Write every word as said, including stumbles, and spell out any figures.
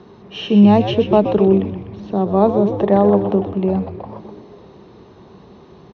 щенячий патруль. Сова застряла в дупле.